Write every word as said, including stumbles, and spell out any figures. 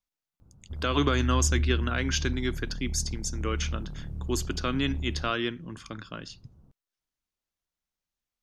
Darüber hinaus agieren eigenständige Vertriebsteams in Deutschland, Großbritannien, Italien und Frankreich.